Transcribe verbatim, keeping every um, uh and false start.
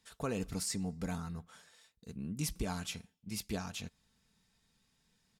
Qual è il prossimo brano? Eh, dispiace, dispiace.